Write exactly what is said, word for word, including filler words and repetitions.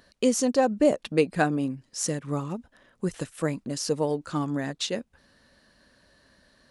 "Isn't a bit becoming," said Rob, with the frankness of old comradeship.